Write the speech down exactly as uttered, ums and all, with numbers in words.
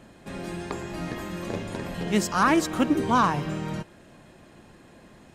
His eyes couldn't lie.